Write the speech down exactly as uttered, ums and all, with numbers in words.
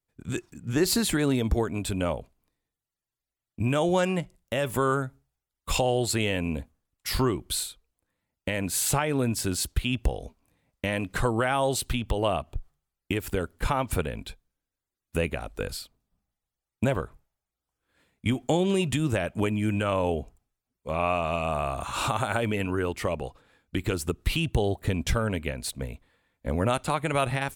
th- this is really important to know. No one ever calls in troops and silences people and corrals people up if they're confident they got this. Never. You only do that when you know, uh, I'm in real trouble because the people can turn against me. And we're not talking about half